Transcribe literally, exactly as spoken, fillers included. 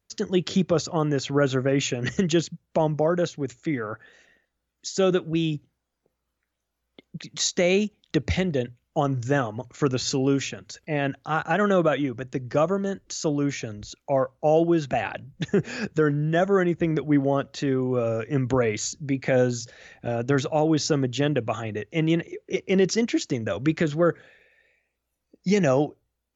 constantly keep us on this reservation and just bombard us with fear so that we stay dependent on them for the solutions. And I, I don't know about you, but the government solutions are always bad. They're never anything that we want to uh, embrace because uh, there's always some agenda behind it. And, you know, and it's interesting though, because we're, you know,